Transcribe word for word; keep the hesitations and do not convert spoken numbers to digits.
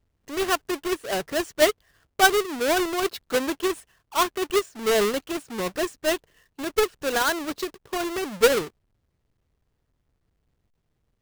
ती हफ्ते किस ٲخرس پٮ۪ٹھ پنٕنۍ مول موج کُمبہٕ کِس اکھ أکِس میلنہٕ کِس موقعس پٮ۪ٹھ لطف تُلان وٕچھِتھ پھوٚل مےٚ دل۔